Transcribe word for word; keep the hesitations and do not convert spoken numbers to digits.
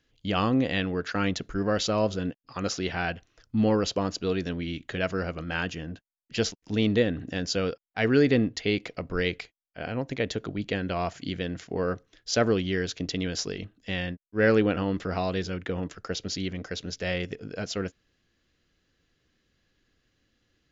young and were trying to prove ourselves and honestly had more responsibility than we could ever have imagined, just leaned in. And so I really didn't take a break. I don't think I took a weekend off even for several years continuously, and rarely went home for holidays. I would go home for Christmas Eve and Christmas Day, that sort of thing.